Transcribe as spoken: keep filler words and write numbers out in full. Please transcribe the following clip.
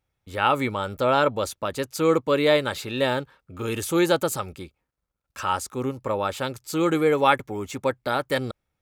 ह्या विमानतळार बसपाचे चड पर्याय नाशिल्ल्यान गैरसोय जाता सामकी, खास करून प्रवाशांक चड वेळ वाट पळोवची पडटा तेन्ना.